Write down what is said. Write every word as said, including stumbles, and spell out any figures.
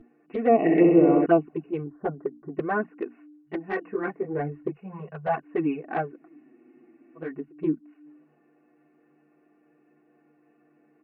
Judah and Israel thus became subject to Damascus, and had to recognize the king of that city as other disputes.